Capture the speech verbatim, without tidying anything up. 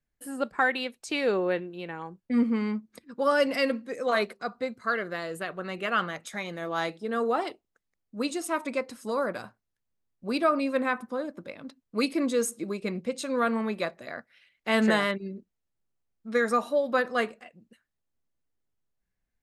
is a party of two, and you know. Mm-hmm. Well, and, and a, like a big part of that is that when they get on that train, they're like, you know what? We just have to get to Florida. We don't even have to play with the band. We can just, we can pitch and run when we get there. And True. Then there's a whole bunch, like,